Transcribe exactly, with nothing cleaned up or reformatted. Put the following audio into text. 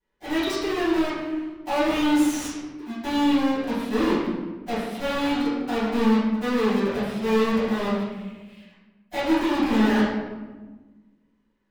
And I just remember always being afraid, afraid of being bullied, afraid of everything that